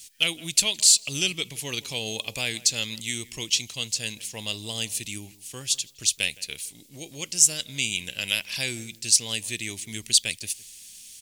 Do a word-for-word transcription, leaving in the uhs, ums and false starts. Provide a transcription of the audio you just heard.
Now, we talked a little bit before the call about um, you approaching content from a live video first perspective. What, what does that mean, and how does live video from your perspective